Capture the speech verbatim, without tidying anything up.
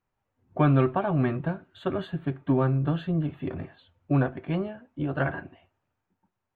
Cuando el par aumenta, solo se efectúan dos inyecciones, una pequeña y otra grande.